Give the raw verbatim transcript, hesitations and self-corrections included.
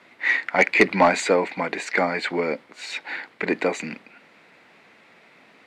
I kid myself my disguise works, but it doesn't.